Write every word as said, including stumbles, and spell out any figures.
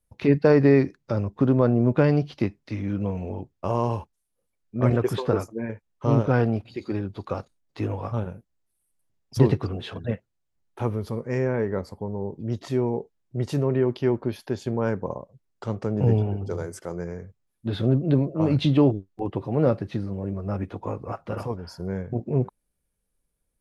携帯で、あの、車に迎えに来てっていうのをああ、あ連りえそう絡したら、ですね。は迎えに来てくれるとかっていうのい。がはい。そうで出てくるんですね。でしょうね。多分その エーアイ がそこの道を、道のりを記憶してしまえば簡単にうできるんじゃないん。ですかね。ですよね。でも、位は置情報とかもね、あって地図の今ナビとかがあったい。ら、そうですね。向